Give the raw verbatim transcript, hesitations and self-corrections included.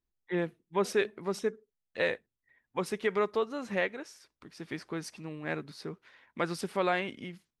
É, você, você, é, você quebrou todas as regras, porque você fez coisas que não era do seu, mas você foi lá e,